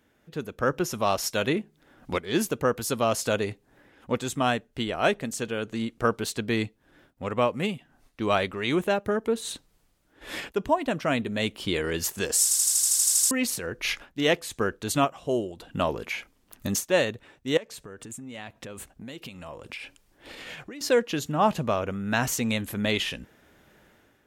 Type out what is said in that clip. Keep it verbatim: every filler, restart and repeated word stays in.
To the purpose of our study? What is the purpose of our study? What does my P I consider the purpose to be? What about me? Do I agree with that purpose? The point I'm trying to make here is this. In research, the expert does not hold knowledge. Instead, the expert is in the act of making knowledge. Research is not about amassing information.